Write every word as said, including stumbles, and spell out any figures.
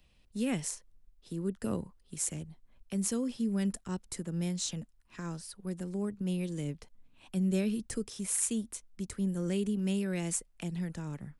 Yes, he would go, he said. And so he went up to the mansion house where the Lord Mayor lived, and there he took his seat between the Lady Mayoress and her daughter.